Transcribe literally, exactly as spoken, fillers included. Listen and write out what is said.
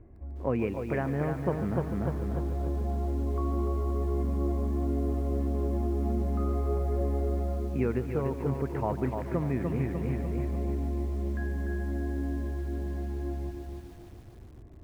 og hjelper deg med å sovne. Gjør det så komfortabelt som mulig.